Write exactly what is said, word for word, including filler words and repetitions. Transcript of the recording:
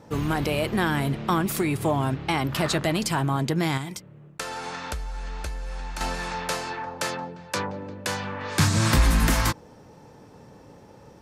Monday at nine on Freeform, and catch up anytime on demand.